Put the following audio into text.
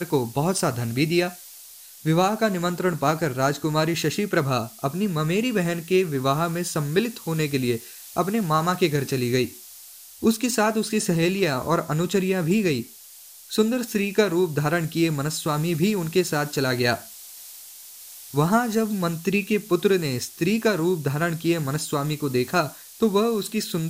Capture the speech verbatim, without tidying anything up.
को बहुत सा धन भी दिया। विवाह का निमंत्रण पाकर राजकुमारी शशि प्रभा अपनी ममेरी बहन के विवाह में सम्मिलित होने के लिए अपने मामा के घर चली गई। उसके साथ उसकी सहेलियां और अनुचरियां भी गई। सुंदर स्त्री का रूप धारण किए मनस्वामी भी उनके साथ चला गया। वहां जब मंत्री के पुत्र ने स्त्री का रूप धारण किए मनस्वामी को देखा तो वह उसकी सुंदर